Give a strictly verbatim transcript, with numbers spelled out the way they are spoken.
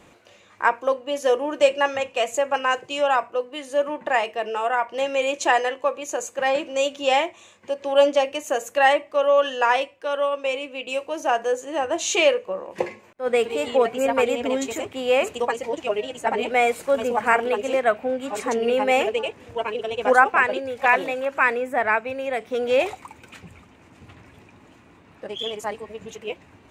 आप लोग भी ज़रूर देखना मैं कैसे बनाती हूँ और आप लोग भी ज़रूर ट्राई करना। और आपने मेरे चैनल को भी सब्सक्राइब नहीं किया है तो तुरंत जाके सब्सक्राइब करो, लाइक करो, मेरी वीडियो को ज़्यादा से ज़्यादा शेयर करो। तो देखिए कोथिंबीर मेरी धुल चुकी है, अभी मैं इसको निखारने के लिए रखूँगी छन्नी में। पूरा पानी निकाल लेंगे, पानी ज़रा भी नहीं रखेंगे। तो देखिए मेरी सारी कोथिंबीर धुल चुकी है।